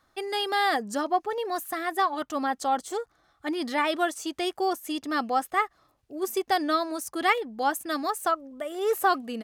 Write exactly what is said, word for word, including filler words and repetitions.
चेन्नईमा जब पनि म साझा अटोमा चढ्छु अनि ड्राइभरसितैको सिटमा बस्दा उसित नमुस्कुराई बस्न म सक्दै सक्दिनँ।